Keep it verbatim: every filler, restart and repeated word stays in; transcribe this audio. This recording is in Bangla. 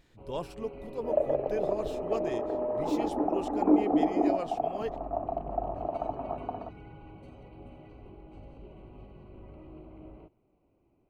দশ লক্ষতম খদ্দের হওয়ার সুবাদে বিশেষ পুরস্কার নিয়ে বেরিয়ে যাওয়ার সময়